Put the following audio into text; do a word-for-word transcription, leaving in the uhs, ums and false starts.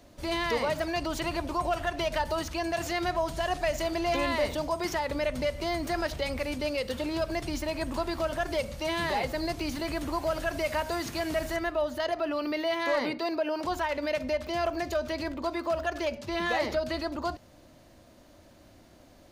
तो गाइस हमने दूसरे गिफ्ट को खोलकर देखा तो इसके अंदर से हमें बहुत सारे पैसे मिले हैं। इन पैसों को भी साइड में रख देते हैं, इनसे मस्टैंग खरीदेंगे। तो चलिए अपने तीसरे गिफ्ट को भी खोलकर देखते हैं। गाइस हमने तीसरे गिफ्ट को खोलकर देखा तो इसके अंदर से हमें बहुत सारे बलून मिले हैं। तो अभी तो इन बलून को साइड में रख देते हैं और अपने चौथे गिफ्ट को भी खोलकर देखते हैं। चौथे गिफ्ट को